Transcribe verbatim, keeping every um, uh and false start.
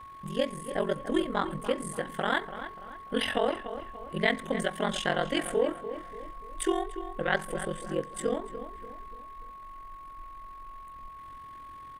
ديال اولا الضويمه ديال الزعفران الحر. الا عندكم زعفران الشعره ضيفوه. ثوم ربعه الفصوص ديال الثوم،